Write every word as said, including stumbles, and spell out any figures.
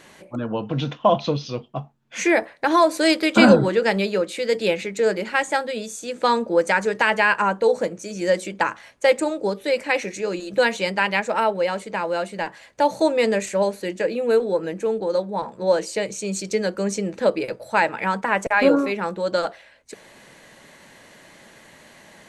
我我不知道，说实话。是，然后所以对这个我就感觉有趣的点是这里，它相对于西方国家，就是大家啊都很积极的去打，在中国最开始只有一段时间，大家说啊我要去打，我要去打，到后面的时候，随着因为我们中国的网络信信息真的更新的特别快嘛，然后大家有非常多的。